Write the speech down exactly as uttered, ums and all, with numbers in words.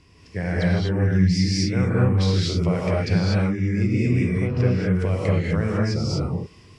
Guys, remember you see the numbers of the fuck out town, you immediately picked up and fucking friends.